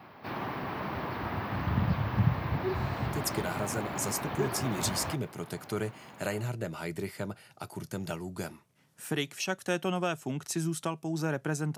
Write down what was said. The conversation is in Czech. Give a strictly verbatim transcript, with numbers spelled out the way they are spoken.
Vždycky nahrazen zastupujícími říšskými protektory Reinhardem Heydrichem a Kurtem Dalugem. Frick však v této nové funkci zůstal pouze reprezentant